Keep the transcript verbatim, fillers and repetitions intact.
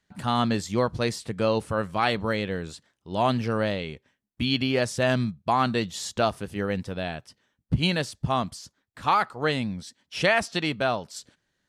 dot com is your place to go for vibrators, lingerie, B D S M bondage stuff if you're into that, penis pumps, cock rings, chastity belts,